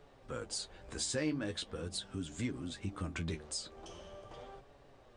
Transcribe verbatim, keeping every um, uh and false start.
Experts, the same experts whose views he contradicts.